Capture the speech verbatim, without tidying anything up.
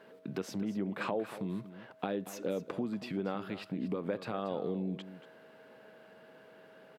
das Medium kaufen als äh, positive Nachrichten über Wetter und